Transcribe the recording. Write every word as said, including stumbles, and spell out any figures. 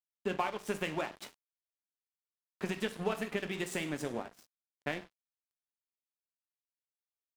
the Bible says they wept. Because it just wasn't going to be the same as it was. Okay?